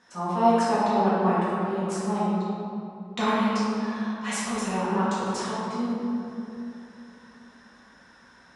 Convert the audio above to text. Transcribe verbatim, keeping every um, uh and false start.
All I expect all went right, for he exclaimed, "Darn it! I suppose I ought not to have talked to him."